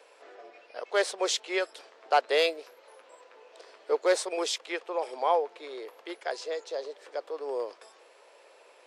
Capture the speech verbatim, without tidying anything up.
Eu conheço mosquito da dengue. Eu conheço mosquito normal que pica a gente e a gente fica todo